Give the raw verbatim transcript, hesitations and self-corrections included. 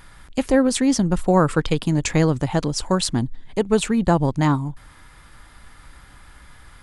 If there was reason before for taking the trail of the Headless Horseman, it was redoubled now.